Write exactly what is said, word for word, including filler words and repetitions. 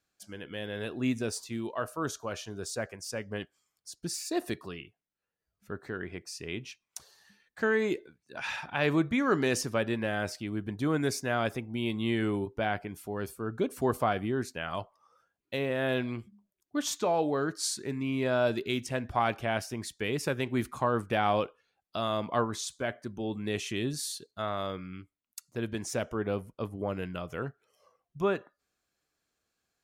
Minutemen. And it leads us to our first question of the second segment, specifically for Curry Hicks Sage. Curry, I would be remiss if I didn't ask you. We've been doing this now, I think me and you back and forth for a good four or five years now. And we're stalwarts in the uh, the A ten podcasting space. I think we've carved out um, our respectable niches um, that have been separate of, of one another. But